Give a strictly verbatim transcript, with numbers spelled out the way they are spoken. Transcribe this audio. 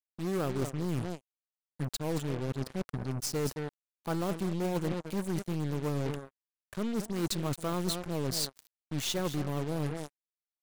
You are with me," and told her what had happened, and said, "I love you more than everything in the world. Come with me to my father's palace. You shall be my wife."